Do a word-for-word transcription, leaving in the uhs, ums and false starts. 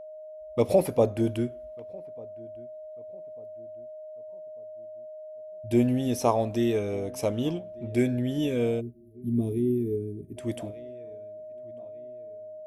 Bah pourquoi on fait pas deux deux? Deux nuits et ça rendait euh, que ça mille. Deux nuits, euh, il marée euh, et tout et tout.